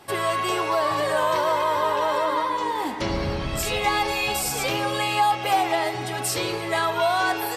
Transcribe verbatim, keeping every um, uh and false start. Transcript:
绝的温柔。既然你心里有别人，就请让我自